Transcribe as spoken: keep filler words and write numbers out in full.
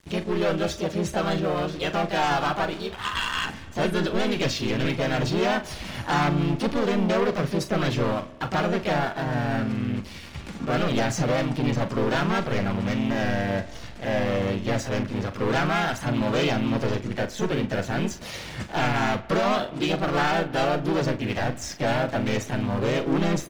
Què collons, hòstia, festa majors, ja toca, va per aquí, ah! Saps? Doncs una mica així, una mica d'energia. Um, què podrem veure per festa major? A part de que, um, bueno, ja sabem quin és el programa, perquè en el moment eh, eh, ja sabem quin és el programa, estan molt bé, hi ha moltes activitats superinteressants, uh, però vinc a parlar de dues activitats que també estan molt bé. Una és